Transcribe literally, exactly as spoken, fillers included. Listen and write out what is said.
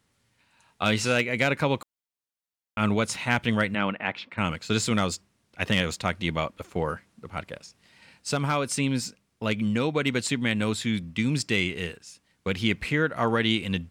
Uh, he said, I, I got a couple of on what's happening right now in Action Comics. So this is when I was, I think I was talking to you about before the podcast. Somehow it seems like nobody but Superman knows who Doomsday is, but he appeared already in a